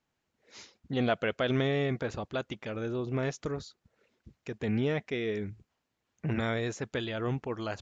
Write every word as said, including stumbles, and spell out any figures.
Y en la prepa él me empezó a platicar de dos maestros que tenía que una vez se pelearon por las